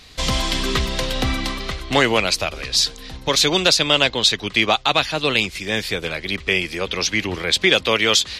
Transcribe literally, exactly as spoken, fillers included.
Muy buenas tardes. Por segunda semana consecutiva ha bajado la incidencia de la gripe y de otros virus respiratorios